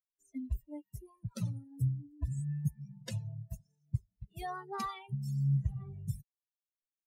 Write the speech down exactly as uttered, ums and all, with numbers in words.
inflicting harms. Your life